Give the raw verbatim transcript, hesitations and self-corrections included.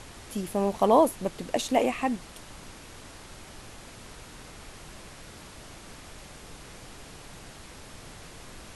فخلاص ما بتبقاش لاقيه حد.